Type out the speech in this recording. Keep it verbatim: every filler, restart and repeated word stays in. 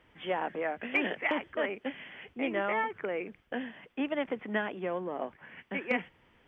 job here. Exactly. you know, exactly. Even if it's not YOLO. Yes.